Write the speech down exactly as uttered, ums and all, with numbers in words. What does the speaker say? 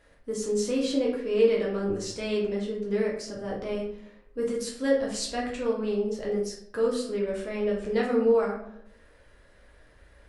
The sensation it created among the staid, measured lyrics of that day, with its flit of spectral wings and its ghostly refrain of nevermore,